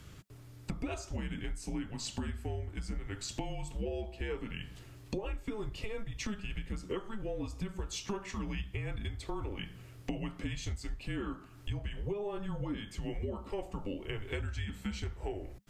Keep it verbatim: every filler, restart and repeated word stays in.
The best way to insulate with spray foam is in an exposed wall cavity. Blind filling can be tricky because every wall is different structurally and internally, but with patience and care, you'll be well on your way to a more comfortable and energy-efficient home.